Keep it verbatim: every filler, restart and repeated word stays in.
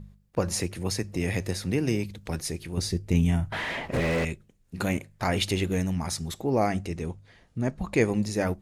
Pode ser que você tenha retenção de líquido, pode ser que você tenha, é, ganhe- tá, esteja ganhando massa muscular, entendeu? Não é porque, vamos dizer, ah,